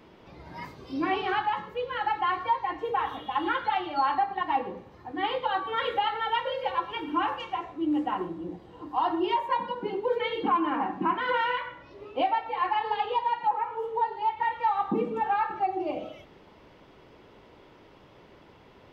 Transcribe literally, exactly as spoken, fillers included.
नहीं, यहाँ दस्त में अगर डालते हैं तो अच्छी बात है, डालना चाहिए, आदत लगाइए, नहीं तो अपना ही बैग में रख लीजिए, अपने घर के डस्टबिन में डाल लीजिए। और ये सब तो बिल्कुल नहीं खाना है, खाना है ये बच्चे अगर लाइएगा तो हम उनको लेकर के ऑफिस में रख देंगे।